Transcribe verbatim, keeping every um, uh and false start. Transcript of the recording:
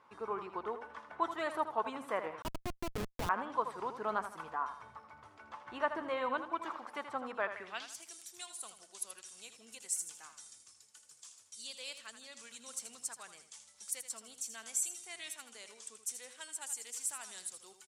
이걸 올리고도 호주에서 법인세를 하는 것으로 드러났습니다. 이 같은 내용은 호주 국세청이 발표한 세금 투명성 보고서를 통해 공개됐습니다. 이에 대해 다니엘 물리노 재무차관은 국세청이 지난해 싱텔을 상대로 조치를 한 사실을 시사하면서도